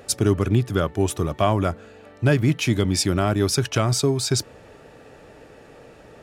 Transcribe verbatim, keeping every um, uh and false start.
spreobrnitve apostola Pavla, največjega misijonarja vseh časov, se